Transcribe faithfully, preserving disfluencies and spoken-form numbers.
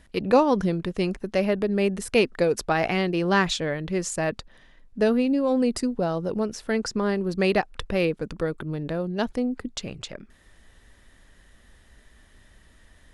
It galled him to think that they had been made the scapegoats by Andy Lasher and his set, though he knew only too well that once Frank's mind was made up to pay for the broken window, nothing could change him.